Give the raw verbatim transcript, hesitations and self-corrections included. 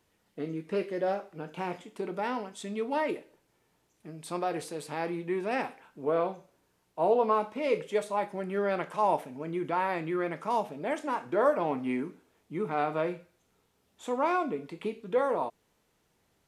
and you pick it up and attach it to the balance and you weigh it. And somebody says, how do you do that? Well, all of my pigs, just like when you're in a coffin, when you die and you're in a coffin, there's not dirt on you. You have a surrounding to keep the dirt off.